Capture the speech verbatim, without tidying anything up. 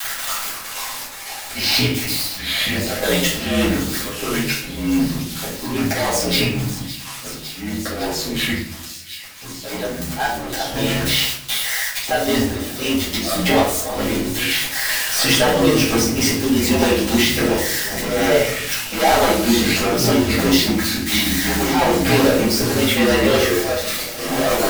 Chips. Exatamente. Exatamente. Exatamente. Está dependente disso de uma forma os Estados Unidos conseguem se produzir uma indústria e há uma indústria de produção de indústria a altura, absolutamente verdadeira